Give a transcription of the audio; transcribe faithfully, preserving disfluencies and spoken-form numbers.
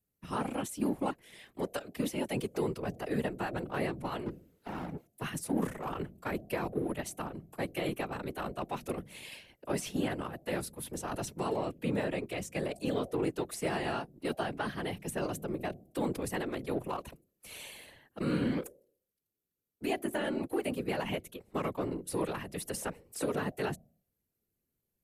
harrasjuhla, mutta kyllä se jotenkin tuntuu, että yhden päivän ajan vaan äh, vähän surraan kaikkea uudestaan, kaikkea ikävää, mitä on tapahtunut. Olisi hienoa, että joskus me saataisiin valoa pimeyden keskelle, ilotulituksia ja jotain vähän ehkä sellaista, mikä tuntuisi enemmän juhlalta. Mm. Vietetään kuitenkin vielä hetki Marokon suurlähetystössä. Suurlähettiläs